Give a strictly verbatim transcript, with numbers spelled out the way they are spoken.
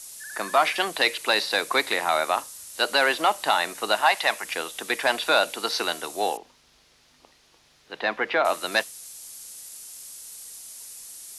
Combustion takes place so quickly, however, that there is not time for the high temperatures to be transferred to the cylinder wall. The temperature of the metal